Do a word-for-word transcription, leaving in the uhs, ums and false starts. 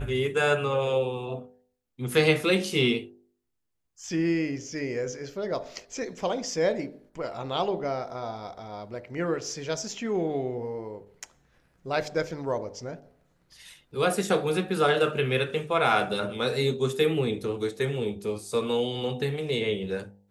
vida no... me fez refletir. Sim, sim, esse esse foi legal. Você, falar em série, pô, análoga a, a Black Mirror, você já assistiu Life, Death and Robots, né? Eu assisti alguns episódios da primeira temporada, mas eu gostei muito, gostei muito. Só não, não terminei ainda.